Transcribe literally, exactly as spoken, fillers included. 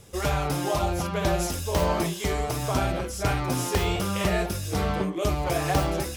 Around what's best for you, find out fantasy. If you look for help to